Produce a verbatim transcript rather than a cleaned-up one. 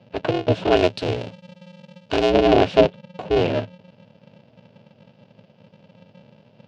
I couldn't define it to you. I don't know, I felt queer.